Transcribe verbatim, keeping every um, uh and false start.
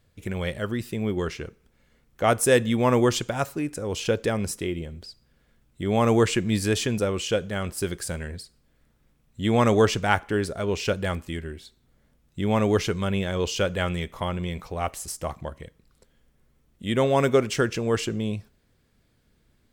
taken away everything we worship. God said, you want to worship athletes? I will shut down the stadiums. You want to worship musicians? I will shut down civic centers. You want to worship actors? I will shut down theaters. You want to worship money? I will shut down the economy and collapse the stock market. You don't want to go to church and worship me?